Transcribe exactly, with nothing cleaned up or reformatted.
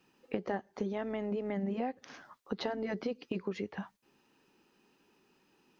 eta Tellamendi mendiak Otxandiotik ikusita.